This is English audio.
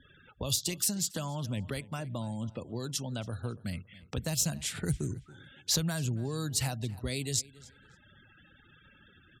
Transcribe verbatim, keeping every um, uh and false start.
Well, sticks and stones may break my bones, but words will never hurt me. But that's not true. Sometimes words have the greatest